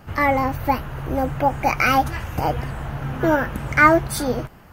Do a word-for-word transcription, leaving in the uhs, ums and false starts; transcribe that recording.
elephant, no porque I that no ouchie.